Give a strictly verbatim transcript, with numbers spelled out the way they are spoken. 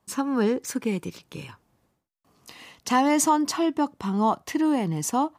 선물 소개해 드릴게요. 자외선 철벽 방어 트루엔에서